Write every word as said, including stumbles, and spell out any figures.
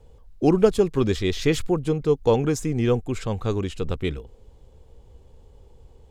অরুণাচল প্রদেশে শেষ পর্যন্ত কংগ্রেসই নিরঙ্কুশ সংখ্যাগরিষ্ঠতা পেল